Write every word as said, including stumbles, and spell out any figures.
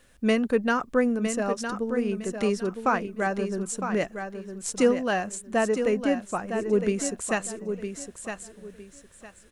Men could not bring themselves to believe that these would fight rather than submit, still less that if they did fight it would be successful.